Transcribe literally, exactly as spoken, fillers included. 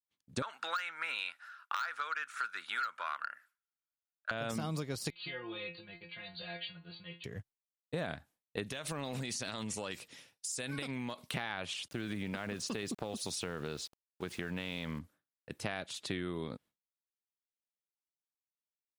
Don't blame me. I voted for the Unabomber. That um, sounds like a secure way to make a transaction of this nature. Yeah, it definitely sounds like sending m- cash through the United States Postal Service with your name attached to